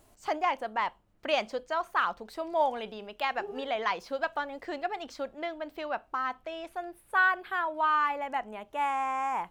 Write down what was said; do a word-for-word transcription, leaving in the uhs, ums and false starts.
ฉันอยากจะแบบเปลี่ยนชุดเจ้าสาวทุกชั่วโมงเลยดีไหมแกแบบมีหลายๆชุดแบบตอนกลางคืนก็เป็นอีกชุดนึงเป็นฟิลแบบปาร์ตี้สั้นๆฮาวายอะไรแบบเนี้ยแก